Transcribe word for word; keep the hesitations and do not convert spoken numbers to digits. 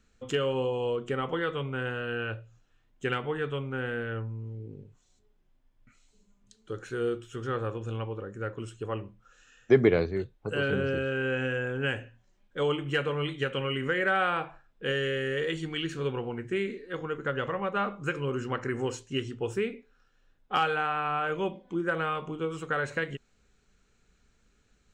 Και, ο, και να πω για τον... Ε, και να πω για τον... Ε, το ξέρω αυτό που θέλω να πω τώρα. Κοίτα, κόλλησε το κεφάλι μου. Δεν πειράζει. Ε, ναι. Ε, για τον, για τον Ολιβέιρα ε, έχει μιλήσει με τον προπονητή. Έχουν πει κάποια πράγματα. Δεν γνωρίζουμε ακριβώς τι έχει υποθεί. Αλλά εγώ που είδα, να, που είδα στο Καραϊσκάκι